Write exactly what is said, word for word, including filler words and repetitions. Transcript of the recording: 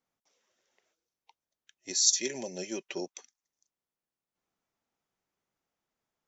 из фильма на ютуб